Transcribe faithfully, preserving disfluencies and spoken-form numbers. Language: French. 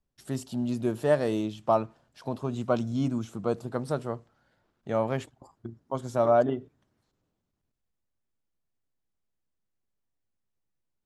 Je fais ce qu'ils me disent de faire et je parle, je contredis pas le guide ou je fais pas des trucs comme ça, tu vois. Et en vrai, je pense que, je pense que ça va aller.